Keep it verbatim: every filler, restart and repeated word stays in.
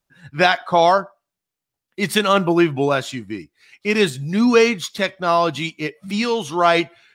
that car, it's an unbelievable S U V. It is new age technology. It feels right.